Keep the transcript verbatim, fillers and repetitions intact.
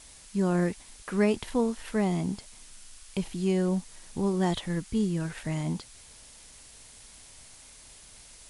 your grateful friend, if you will let her be your friend.